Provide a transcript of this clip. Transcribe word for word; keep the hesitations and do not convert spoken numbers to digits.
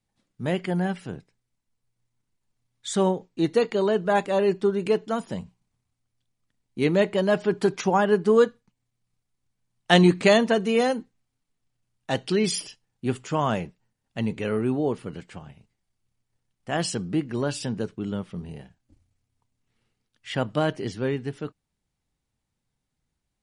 Make an effort. So you take a laid-back attitude, you get nothing. You make an effort to try to do it, and you can't at the end, at least you've tried, and you get a reward for the trying. That's a big lesson that we learn from here. Shabbat is very difficult.